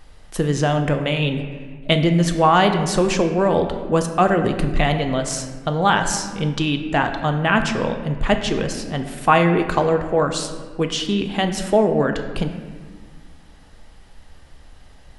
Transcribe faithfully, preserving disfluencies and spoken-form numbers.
to his own domain, and in this wide and social world was utterly companionless, unless, indeed, that unnatural, impetuous, and fiery-colored horse, which he henceforward con-